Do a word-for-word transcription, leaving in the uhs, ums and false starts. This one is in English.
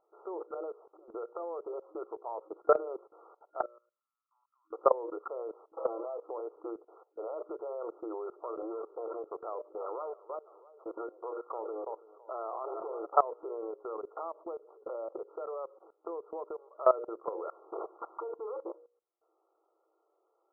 Philip Bennett, he's a fellow at the Institute for Policy Studies, uh, a fellow of the Chance uh, National Institute in Amsterdam. He was part of the U S Campaign for Palestinian Rights. He's written books called uh, Understanding the Palestinian-Israeli Conflict, uh, et cetera. Philip, welcome uh, to the program.